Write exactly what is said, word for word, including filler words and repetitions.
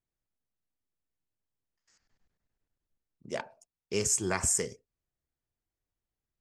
Ya, es la C.